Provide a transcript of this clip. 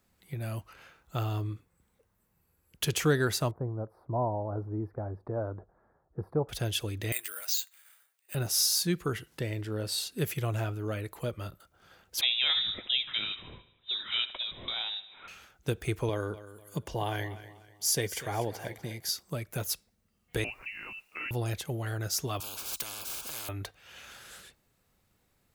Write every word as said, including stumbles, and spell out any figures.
you know, um, to trigger something that's small, as these guys did, is still potentially dangerous, and it's super dangerous if you don't have the right equipment. So that people are applying safe travel techniques, like that's big avalanche awareness level stuff, and